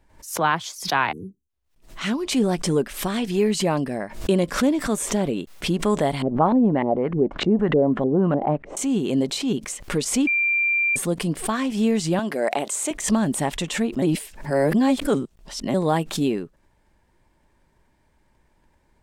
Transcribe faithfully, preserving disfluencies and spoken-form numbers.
slash style. How would you like to look five years younger? In a clinical study, people that had volume added with Juvederm Voluma X C in the cheeks perceived as looking five years younger at six months after treatment. Her like you.